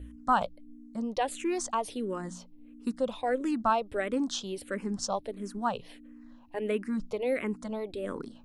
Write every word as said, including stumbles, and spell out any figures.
But, industrious as he was, he could hardly buy bread and cheese for himself and his wife, and they grew thinner and thinner daily.